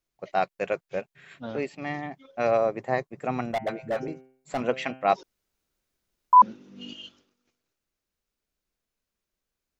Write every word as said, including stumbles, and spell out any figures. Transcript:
को ताकत रखकर, तो हाँ। इसमें अ, विधायक विक्रम मंडावी का भी संरक्षण प्राप्त